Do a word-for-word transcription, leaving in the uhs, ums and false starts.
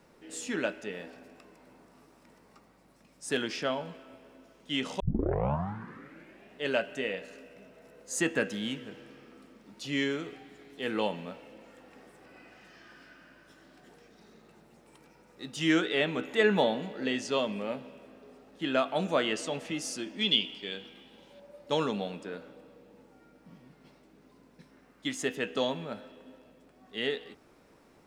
sur la terre. C'est le chant qui est la terre, c'est-à-dire Dieu et l'homme. Dieu aime tellement les hommes qu'il a envoyé son Fils unique dans le monde, qu'il s'est fait homme et